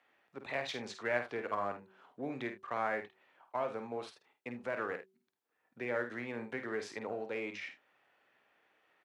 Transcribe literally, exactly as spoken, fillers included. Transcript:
The passions grafted on wounded pride are the most inveterate. They are green and vigorous in old age.